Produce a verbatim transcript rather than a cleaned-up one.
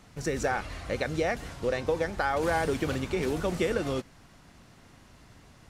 Caesar hãy cảnh giác, tôi đang cố gắng tạo ra được cho mình những cái hiệu ứng khống chế là người